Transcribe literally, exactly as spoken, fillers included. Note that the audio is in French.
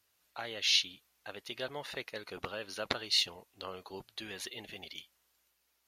Hayashi avait également fait quelques brèves apparitions dans le groupe Do As Infinity.